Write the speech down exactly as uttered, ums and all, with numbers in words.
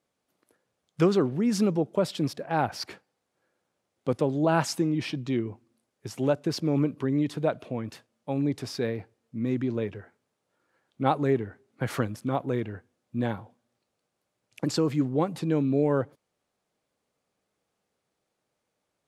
Those are reasonable questions to ask. But the last thing you should do is let this moment bring you to that point only to say, maybe later. Not later, my friends, not later, now. And so if you want to know more